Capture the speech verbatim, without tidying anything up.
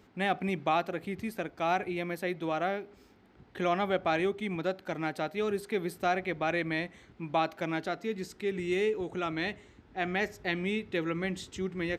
ने अपनी बात रखी थी। सरकार ई एम एस आई द्वारा खिलौना व्यापारियों की मदद करना चाहती है और इसके विस्तार के बारे में बात करना चाहती है, जिसके लिए ओखला में M S M E development institute में यह